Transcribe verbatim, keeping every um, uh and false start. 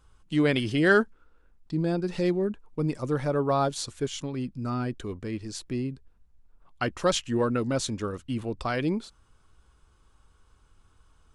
You any here?" demanded Hayward, when the other had arrived sufficiently nigh to abate his speed. "I trust you are no messenger of evil tidings?"